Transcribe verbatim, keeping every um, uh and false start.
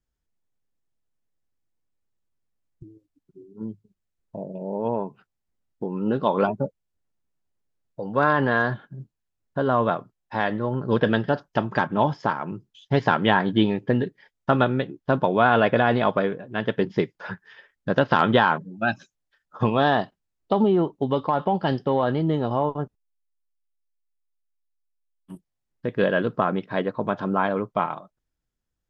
อืมอ๋อผมนึกออกแล้ว ผมว่านะถ้าเราแบบแผนล่วงโอ้แต่มันก็จำกัดเนาะสามให้สามอย่างจริงๆถ้านึกถ้ามันไม่ถ้าบอกว่าอะไรก็ได้นี่เอาไปน่าจะเป็นสิบแต่ถ้าสามอย่างผมว่าผมว่าต้องมีอุปกรณ์ป้องกันตัวนิดนึงอะเพราะว่าจะเกิดอะไรหรือเปล่ามีใครจะเข้ามาทำร้ายเราหรือเปล่า